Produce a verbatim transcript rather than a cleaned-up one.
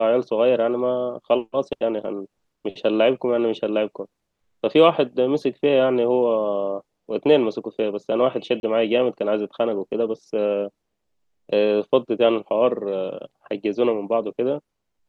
عيل صغير يعني، ما خلاص يعني هن مش هنلاعبكم يعني مش هنلاعبكم. ففي واحد مسك فيها يعني هو، واتنين مسكوا فيها، بس انا واحد شد معايا جامد كان عايز يتخانق وكده، بس آه، فضت يعني الحوار، آه، حجزونا من بعض وكده.